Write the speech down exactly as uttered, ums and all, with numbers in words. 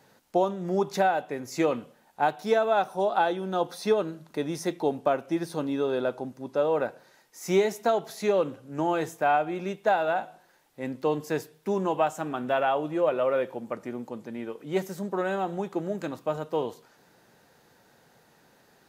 Pon mucha atención. Aquí abajo hay una opción que dice compartir sonido de la computadora. Si esta opción no está habilitada, entonces tú no vas a mandar audio a la hora de compartir un contenido. Y este es un problema muy común que nos pasa a todos.